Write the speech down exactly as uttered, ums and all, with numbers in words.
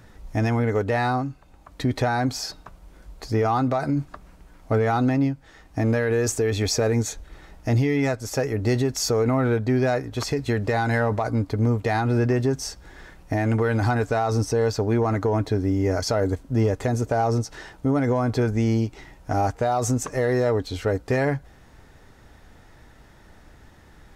And then we're going to go down two times to the on button or the on menu, and there it is. There's your settings, and here you have to set your digits. So in order to do that, you just hit your down arrow button to move down to the digits, and we're in the hundred thousands there, so we want to go into the uh, sorry the, the uh, tens of thousands. We want to go into the uh, thousands area, which is right there.